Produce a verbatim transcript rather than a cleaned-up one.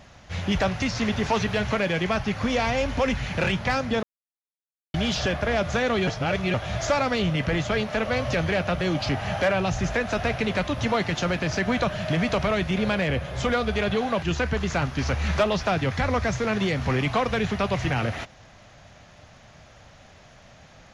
i tantissimi tifosi bianconeri arrivati qui a Empoli, ricambiano. Finisce tre a zero. Io ringrazio Saramini per i suoi interventi, Andrea Taddeucci per l'assistenza tecnica, tutti voi che ci avete seguito. L'invito però è di rimanere sulle onde di Radio uno. Giuseppe Bisantis dallo stadio Carlo Castellani di Empoli ricorda il risultato finale.